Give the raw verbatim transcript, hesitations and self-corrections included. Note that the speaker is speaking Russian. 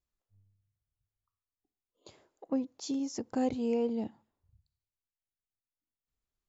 уйти загорели